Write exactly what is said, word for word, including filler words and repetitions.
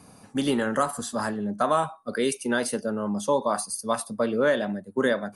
Milline on rahvusvaheline tava, aga Eesti naised on oma sookaaslaste vastu palju õelamad ja kurjemad.